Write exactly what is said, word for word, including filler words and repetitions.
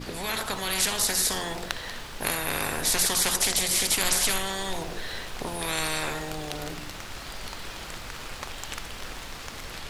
Voir comment les gens se sont, euh, se sont sortis d'une situation où, où euh,